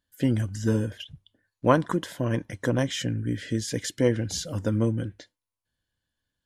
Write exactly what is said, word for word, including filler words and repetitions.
thing observed, one could find a connection with his experience of the moment.